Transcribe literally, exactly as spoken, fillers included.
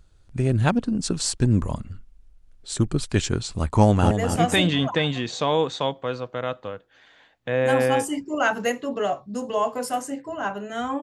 The inhabitants of Spinbronn, superstitious like all madmen. Entendi, entendi. Só, só o pós-operatório. É... Não, só circulava. Dentro do, blo do bloco eu só circulava. Não